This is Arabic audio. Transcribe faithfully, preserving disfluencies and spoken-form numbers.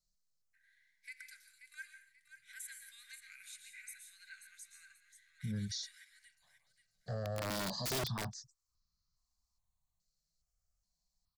ماشي. آه حسن شحاتة.